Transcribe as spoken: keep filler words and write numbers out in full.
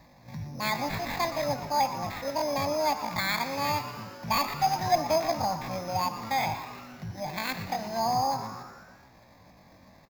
Now this is something important. See the menu at the bottom there? That's going to be invisible to you at first. You have to roll